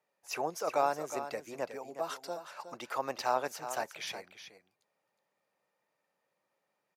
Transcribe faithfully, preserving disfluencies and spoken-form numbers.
Informationsorgane sind der Wiener Beobachter und die Kommentare zum Zeitgeschehen.